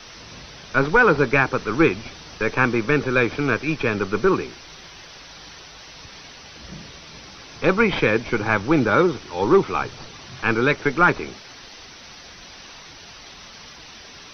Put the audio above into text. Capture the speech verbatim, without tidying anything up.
As well as a gap at the ridge, there can be ventilation at each end of the building. Every shed should have windows or roof lights and electric lighting.